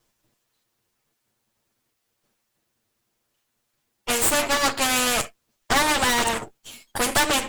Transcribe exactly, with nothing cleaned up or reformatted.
Ese como que, oh, Lara, cuéntame